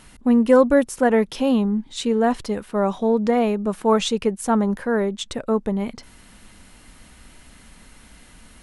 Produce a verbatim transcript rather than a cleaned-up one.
When Gilbert's letter came, she left it for a whole day before she could summon courage to open it.